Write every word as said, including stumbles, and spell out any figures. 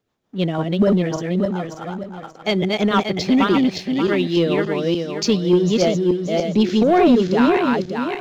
you know, and when there's an an opportunity for you to use it before you die.